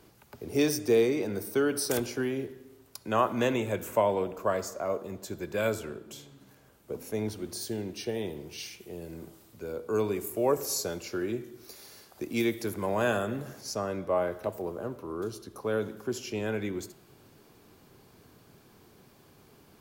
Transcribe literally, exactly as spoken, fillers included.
In his day, in the third century, not many had followed Christ out into the desert, but things would soon change. In the early fourth century, the Edict of Milan, signed by a couple of emperors, declared that Christianity was